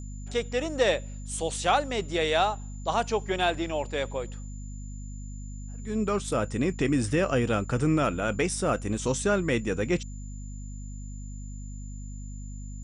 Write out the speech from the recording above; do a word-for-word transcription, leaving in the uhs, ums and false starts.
Erkeklerin de sosyal medyaya daha çok yöneldiğini ortaya koydu. Her gün dört saatini temizliğe ayıran kadınlarla beş saatini sosyal medyada geç